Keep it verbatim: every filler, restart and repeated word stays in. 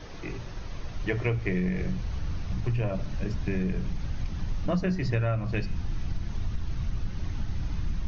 Y yo creo que, escucha, este, no sé si será, no sé,